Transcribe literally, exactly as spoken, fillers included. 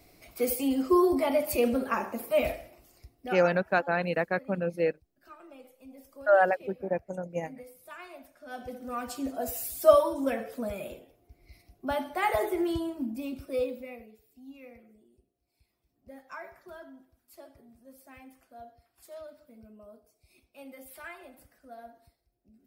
to see who got a table at the fair. Qué bueno que vas a venir acá a conocer toda la cultura colombiana. The science club is launching a solar plane, but that doesn't mean they play very fiercely. The art club took the science club solar plane remote, and the science club